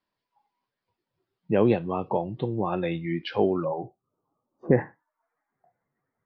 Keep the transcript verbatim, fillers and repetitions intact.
有人話廣東話俚語粗魯，嗟